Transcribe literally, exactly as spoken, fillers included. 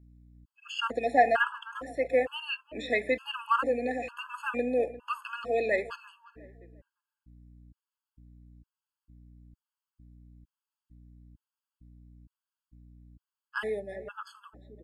مثلا انا فكره مش هيفيد ان انا هحتاج منه هو اللي هيفيد. ايوه ما